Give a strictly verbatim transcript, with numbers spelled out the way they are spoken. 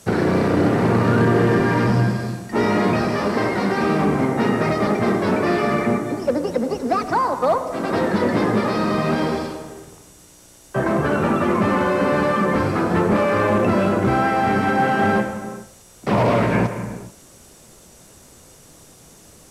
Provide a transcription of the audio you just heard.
That's all, folks.